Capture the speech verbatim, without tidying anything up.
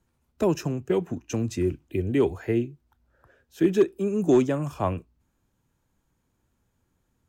道琼标普终结连六黑。随着英国央行